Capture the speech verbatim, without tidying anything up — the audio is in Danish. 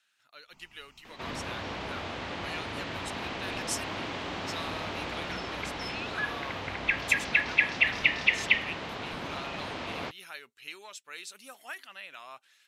Og, og de blev, de var godt stærke. Ja. Og jeg, jeg blev sådan lidt, uh, lidt simpel. Så vi går i gang med at spille, og Tyskland har sprit, og de har jo peberspray, og de har røggranater, og